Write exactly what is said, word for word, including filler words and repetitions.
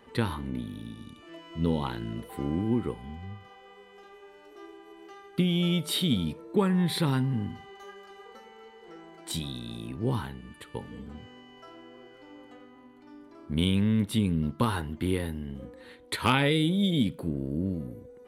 仗你暖芙蓉。低泣关山几万重，明镜半边柴一骨，